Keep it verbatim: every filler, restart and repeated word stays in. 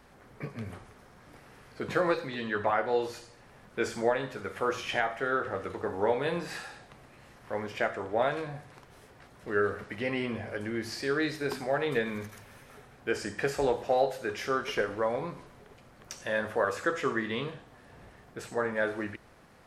So turn with me in your Bibles this morning to the first chapter of the book of Romans, Romans chapter one. We're beginning a new series this morning in this epistle of Paul to the church at Rome. And for our scripture reading this morning as we begin,